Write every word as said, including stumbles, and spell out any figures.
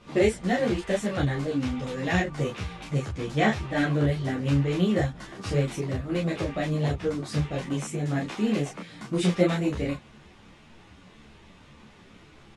Es la revista semanal del mundo del arte. Desde ya, dándoles la bienvenida. Soy Exila Runa y me acompaña en la producción Patricia Martínez. Muchos temas de interés